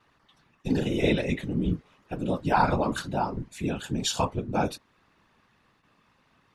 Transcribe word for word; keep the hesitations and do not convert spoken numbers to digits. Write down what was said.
In de reële economie hebben we dat jarenlang gedaan via een gemeenschappelijk buitenland.